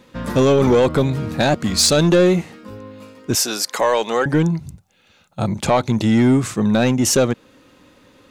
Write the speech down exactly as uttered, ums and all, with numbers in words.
Hello and welcome. Happy Sunday. This is Carl Nordgren. I'm talking to you from ninety-seven